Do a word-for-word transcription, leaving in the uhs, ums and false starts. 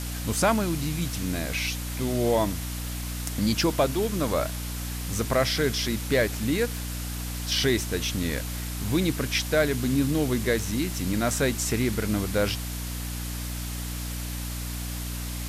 Но самое удивительное, что ничего подобного за прошедшие пять лет, шесть точнее, вы не прочитали бы ни в «Новой газете», ни на сайте «Серебряного дождя».